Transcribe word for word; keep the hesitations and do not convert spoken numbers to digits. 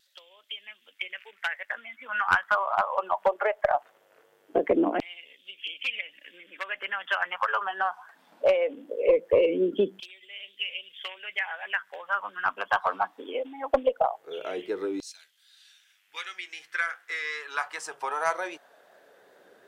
Todo tiene, tiene puntaje también si uno alza o, o no con retraso. Porque no es difícil. Mi hijo que tiene ocho años por lo menos eh, eh, eh, insistirle en que él solo ya haga las cosas con una plataforma así es medio complicado. Eh, hay que revisar. Bueno, ministra, eh, las que se fueron a revisar